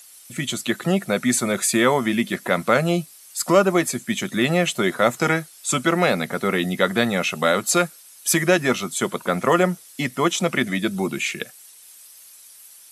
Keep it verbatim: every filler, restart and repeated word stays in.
фических книг, написанных си и о великих компаний, складывается впечатление, что их авторы – супермены, которые никогда не ошибаются, всегда держат все под контролем и точно предвидят будущее.